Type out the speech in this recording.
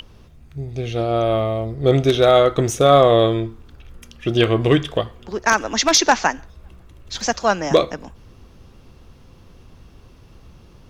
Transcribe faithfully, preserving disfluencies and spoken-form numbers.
Déjà, même déjà comme ça, euh, je veux dire brut quoi. Brut. Ah, moi, moi je suis pas fan. Je trouve ça trop amer. Bah. Mais bon.